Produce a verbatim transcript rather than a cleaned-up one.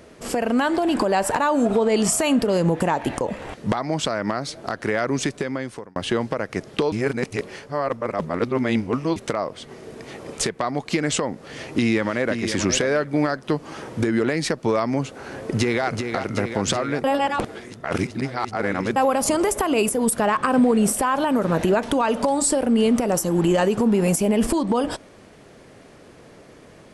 Fernando Nicolás Araujo del Centro Democrático. Vamos además a crear un sistema de información para que todos los registrados sepamos quiénes son y de manera que si sucede algún acto de violencia podamos llegar, llegar al responsable. La elaboración de esta ley se buscará armonizar la normativa actual concerniente a la seguridad y convivencia en el fútbol,